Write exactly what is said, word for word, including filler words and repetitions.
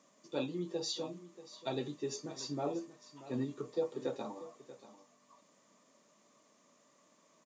pas de limitation à la vitesse maximale qu'un hélicoptère peut atteindre.